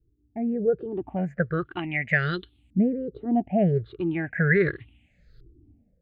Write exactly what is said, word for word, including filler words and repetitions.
Are you looking to close the book on your job? Maybe turn a page in your career.